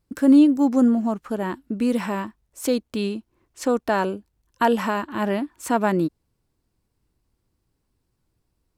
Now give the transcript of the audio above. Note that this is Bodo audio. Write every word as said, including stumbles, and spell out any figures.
देंखोनि गुबुन महरफोरा बिरहा, चैती, चौताल, आल्हा आरो साबानी।